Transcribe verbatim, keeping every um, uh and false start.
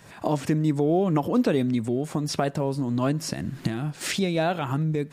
auf dem Niveau, noch unter dem Niveau von zweitausendneunzehn. Ja. Vier Jahre haben wir